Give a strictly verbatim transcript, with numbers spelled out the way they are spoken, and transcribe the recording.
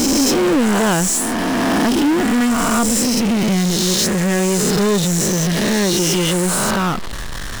Thus, when opposites begin, various diligence and urge is usually stopped.